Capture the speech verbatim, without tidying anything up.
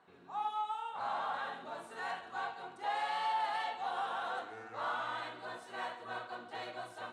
I'm going to sit at the welcome table. I'm going to sit at the welcome table.